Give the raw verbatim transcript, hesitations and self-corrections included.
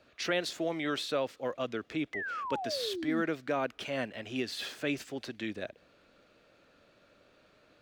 transform yourself or other people, but the Spirit of God can, and he is faithful to do that.